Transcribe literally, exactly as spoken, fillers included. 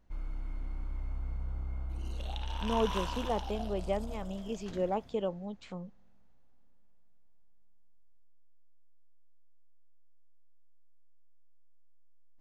No, yo sí la tengo, ella es mi amiga y si yo la quiero mucho.